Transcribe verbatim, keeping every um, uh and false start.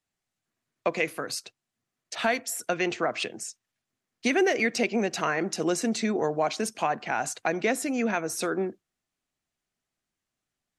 Okay, first, types of interruptions. Given that you're taking the time to listen to or watch this podcast, I'm guessing you have a certain